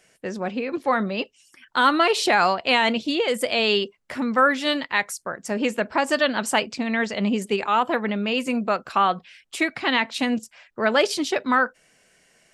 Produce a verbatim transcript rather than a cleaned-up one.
is what he informed me, on my show. And he is a conversion expert. So he's the president of Site Tuners, and he's the author of an amazing book called True Connections, Relationship Mark